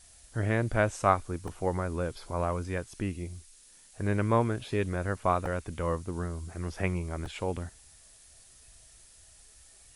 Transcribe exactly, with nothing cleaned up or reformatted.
Her hand passed softly before my lips while I was yet speaking, and in a moment she had met her father at the door of the room, and was hanging on his shoulder.